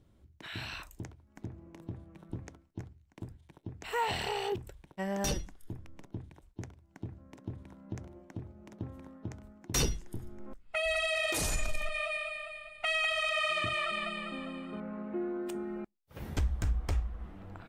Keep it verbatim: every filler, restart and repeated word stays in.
Help! Help!